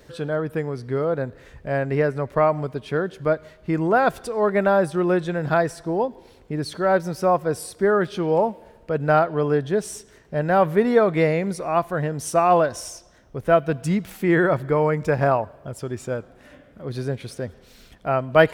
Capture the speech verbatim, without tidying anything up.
and everything was good, and, and he has no problem with the church. But he left organized religion in high school. He describes himself as spiritual, but not religious. And now video games offer him solace without the deep fear of going to hell. That's what he said, which is interesting. Um, by